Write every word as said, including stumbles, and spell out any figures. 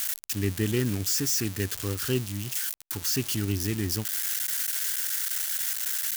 les délais n'ont cessé d'être réduits pour sécuriser les enfants.